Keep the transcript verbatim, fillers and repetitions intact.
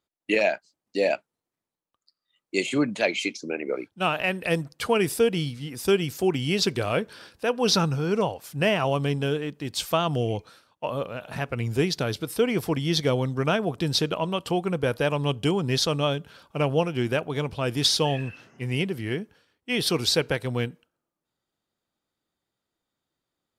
Yeah, yeah. Yeah, she wouldn't take shit from anybody. No, and, and twenty, thirty, thirty, forty years ago, that was unheard of. Now, I mean, uh, it, it's far more uh, happening these days. But thirty or forty years ago, when Renee walked in and said, I'm not talking about that, I'm not doing this, I don't, I don't want to do that, we're going to play this song in the interview, you sort of sat back and went,